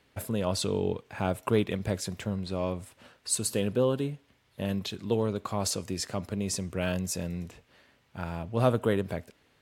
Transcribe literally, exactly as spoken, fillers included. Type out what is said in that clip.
definitely also have great impacts in terms of sustainability and lower the cost of these companies and brands, and uh, will have a great impact.